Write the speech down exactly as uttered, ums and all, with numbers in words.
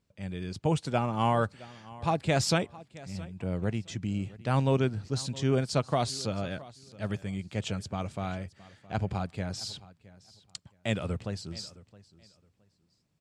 and it is posted on our podcast site and uh, ready to be downloaded, listened to, and it's across uh, everything. You can catch it on Spotify, Apple Podcasts, and other places.